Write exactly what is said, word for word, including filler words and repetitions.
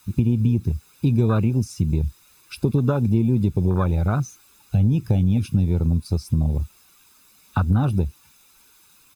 перебиты, и говорил себе, что туда, где люди побывали раз, они, конечно, вернутся снова. Однажды